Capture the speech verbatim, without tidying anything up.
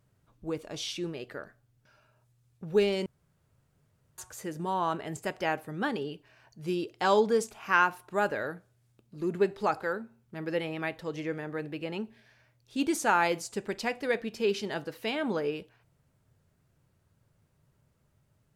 with a shoemaker. When he asks his mom and stepdad for money, the eldest half-brother, Ludwig Plucker, remember the name I told you to remember in the beginning? He decides to protect the reputation of the family